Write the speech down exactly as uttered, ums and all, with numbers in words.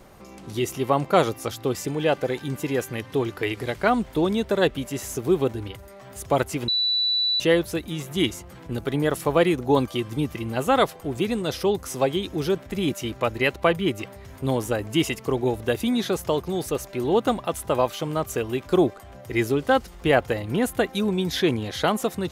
Если вам кажется, что симуляторы интересны только игрокам, то не торопитесь с выводами. Спортивные встречаются и здесь. Например, фаворит гонки Дмитрий Назаров уверенно шел к своей уже третьей подряд победе, но за десять кругов до финиша столкнулся с пилотом, отстававшим на целый круг. Результат — пятое место и уменьшение шансов на